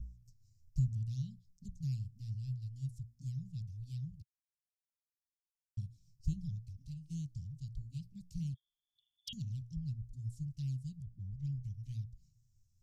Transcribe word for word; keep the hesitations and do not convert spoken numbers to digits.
Thêm vào đó, lúc này Đài Loan là nơi Phật giáo và Đạo giáo khiến họ cảm thấy ghê tởm và thù ghét McKay. Lại, ông là một người phương Tây với một bộ râu rậm rạp.